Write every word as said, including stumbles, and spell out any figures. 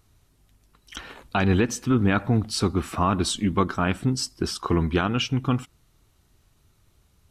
Eine letzte Bemerkung zur Gefahr des Übergreifens des kolumbianischen Konflikts.